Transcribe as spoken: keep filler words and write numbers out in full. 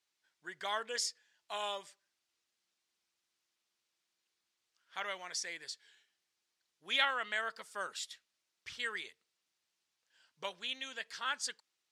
regardless of, how do I want to say this? We are America first, period. But we knew the consequences